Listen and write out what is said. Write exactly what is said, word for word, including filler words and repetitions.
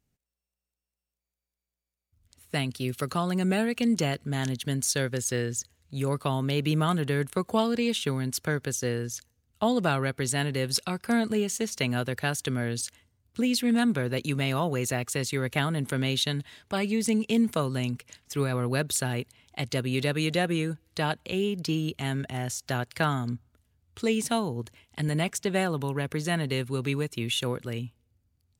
Thank you for calling American Debt Management Services. Your call may be monitored for quality assurance purposes. All of our representatives are currently assisting other customers. Please remember that you may always access your account information by using InfoLink through our website at w w w dot a d m s dot com. Please hold, and the next available representative will be with you shortly.